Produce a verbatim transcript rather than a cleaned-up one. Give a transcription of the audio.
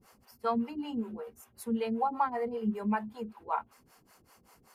Son bilingües, su lengua madre el idioma quechua.